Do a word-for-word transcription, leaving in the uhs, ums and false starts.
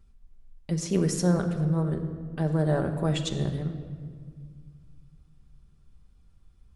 As he was silent for the moment, I let out a question at him.